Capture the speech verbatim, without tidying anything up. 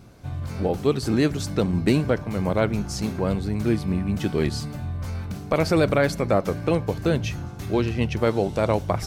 O autor desse livro também vai comemorar vinte e cinco anos em dois mil e vinte e dois. Para celebrar esta data tão importante, hoje a gente vai voltar ao passado